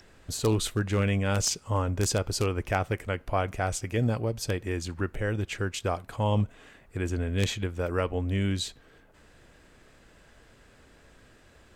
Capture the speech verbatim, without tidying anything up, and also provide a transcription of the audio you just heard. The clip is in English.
So for joining us on this episode of the Catholic Canuck podcast. Again, that website is repair the church dot com. It is an initiative that Rebel News